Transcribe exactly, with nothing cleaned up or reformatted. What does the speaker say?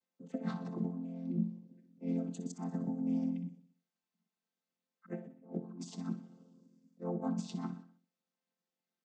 最好的五年，也有最差的五年。人有妄想，有妄想。